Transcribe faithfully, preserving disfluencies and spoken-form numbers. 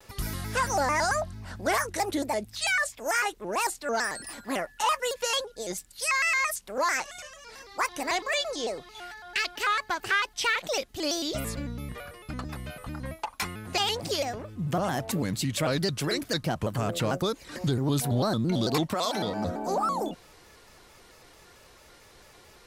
Hello! Welcome to the Just Right restaurant, where everything is just right. What can I bring you? A cup of hot chocolate, please. Thank you. But when she tried to drink the cup of hot chocolate, there was one little problem. Ooh!